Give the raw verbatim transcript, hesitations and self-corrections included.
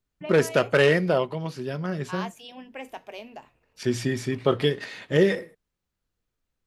Prestaprenda o cómo se llama esa. Ah, sí, un prestaprenda. Sí, sí, sí, porque eh,